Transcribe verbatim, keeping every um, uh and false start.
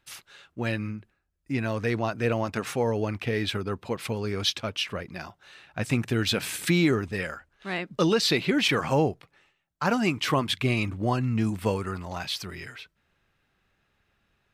when, you know, they want they don't want their four oh one k's or their portfolios touched right now. I think there's a fear there. Right. Alyssa, here's your hope. I don't think Trump's gained one new voter in the last three years.